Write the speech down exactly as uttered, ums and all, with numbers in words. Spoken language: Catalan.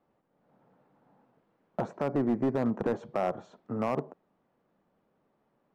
Està dividida en tres parts: nord,